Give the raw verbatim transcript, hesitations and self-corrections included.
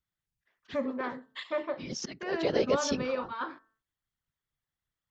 与世隔绝的一个多的没有情况。吗？